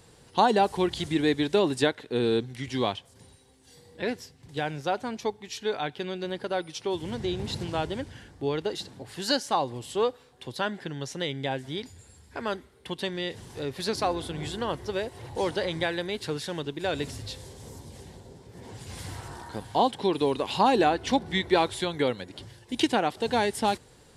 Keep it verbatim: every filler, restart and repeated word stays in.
Hala Corki'yi bir ve birde alacak e, gücü var. Evet. Yani zaten çok güçlü. Erken oyunda ne kadar güçlü olduğunu değinmiştim daha demin. Bu arada işte o füze salvosu totem kırmasına engel değil. Hemen totemi e, füze salvosunun yüzüne attı ve orada engellemeye çalışamadı bile Alexic. Alt koridorda hala çok büyük bir aksiyon görmedik. İki tarafta gayet sakin.